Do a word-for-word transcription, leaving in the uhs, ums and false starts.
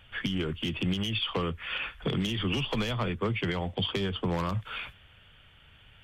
puis euh, qui était ministre, euh, ministre aux Outre-mer à l'époque. J'avais rencontré à ce moment-là.